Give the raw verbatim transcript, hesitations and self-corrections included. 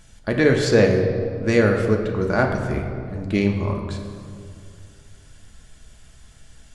I dare say they are afflicted with apathy and game hogs.